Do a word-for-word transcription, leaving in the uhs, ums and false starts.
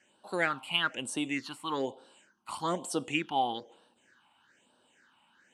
walk around camp and see these just little clumps of people